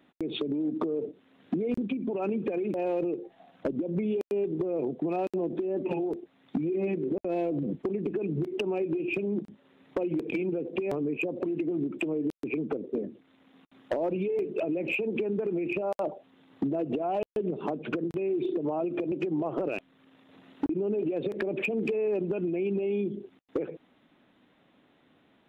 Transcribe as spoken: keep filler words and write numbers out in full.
सलूक, ये इनकी पुरानी तारीख है। और जब भी ये हुक्मरान होते हैं तो ये पॉलिटिकल विक्टिमाइजेशन पर यकीन रखते हैं, हमेशा पॉलिटिकल विक्टिमाइजेशन करते हैं। और ये इलेक्शन के अंदर हमेशा नाजायज हथकंडे इस्तेमाल करने के माहिर हैं। इन्होंने जैसे करप्शन के अंदर नई नई